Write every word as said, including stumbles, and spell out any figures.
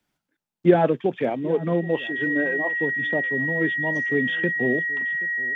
Ja, dat klopt, ja. NOMOS is een, een afkorting, staat voor Noise Monitoring Schiphol.